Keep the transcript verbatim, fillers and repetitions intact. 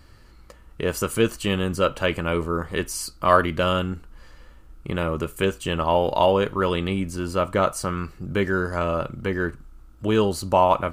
If the fifth gen ends up taking over, it's already done. You know, the fifth gen, all all it really needs is I've got some bigger uh, bigger wheels bought. I've